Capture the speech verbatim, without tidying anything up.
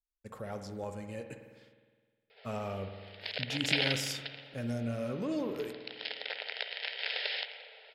The crowd's loving it. Uh, G T S, and then a little...